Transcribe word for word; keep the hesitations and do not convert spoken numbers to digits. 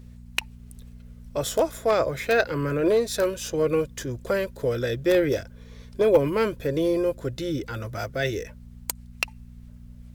Ɔsoafo a ɔhwɛ amanone nsɛm soɔ no tu kwan kɔɔ Liberia ne wɔn mampanin no kodii anɔbaabayɛ.